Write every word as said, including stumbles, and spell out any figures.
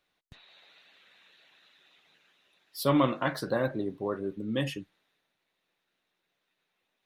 Someone accidentally aborted the mission.